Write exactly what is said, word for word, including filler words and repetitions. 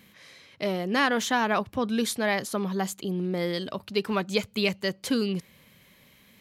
eh, nära och kära och poddlyssnare som har läst in mejl. Och det kommer att vara jätte, jätte tungt.